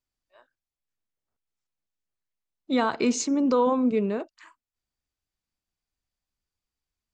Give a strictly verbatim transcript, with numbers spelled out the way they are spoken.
Ya eşimin doğum günü.